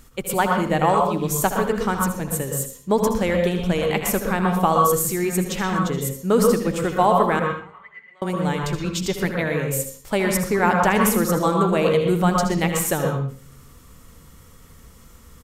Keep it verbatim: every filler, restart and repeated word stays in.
It's likely that all of you will suffer the consequences. Multiplayer gameplay in Exoprimal follows a series of challenges, most of which revolve around a flowing line to reach different areas. Players clear out dinosaurs along the way and move on to the next zone.